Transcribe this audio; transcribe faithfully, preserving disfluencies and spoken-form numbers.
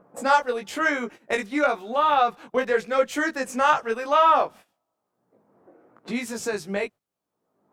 it's not really true. And if you have love where there's no truth, it's not really love. Jesus says, make